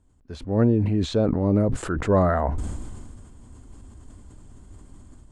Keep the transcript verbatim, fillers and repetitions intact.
This morning he sent one up for trial.